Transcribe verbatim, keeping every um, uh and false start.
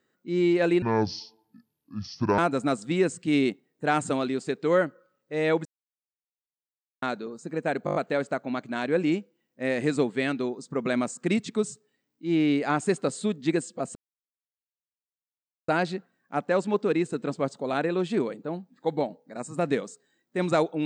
e ali nas estradas, nas vias que traçam ali o setor, é observado. O secretário Patel está com o maquinário ali, é, resolvendo os problemas críticos, e a Sexta Sul, diga-se de passagem, até os motoristas de transporte escolar elogiou. Então, ficou bom, graças a Deus. Temos um